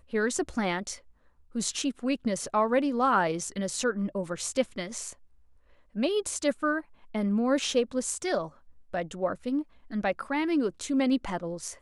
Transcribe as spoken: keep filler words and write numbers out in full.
Here is a plant whose chief weakness already lies in a certain over-stiffness, made stiffer and more shapeless still by dwarfing and by cramming with too many petals.